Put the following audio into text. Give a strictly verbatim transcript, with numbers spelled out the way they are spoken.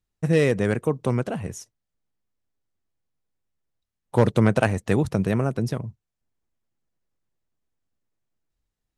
de, de ver cortometrajes. Cortometrajes, ¿te gustan? ¿Te llaman la atención?